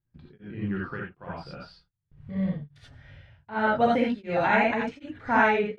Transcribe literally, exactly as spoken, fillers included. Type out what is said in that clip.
in your creative process? Mm. Uh, well, thank you. I, I take pride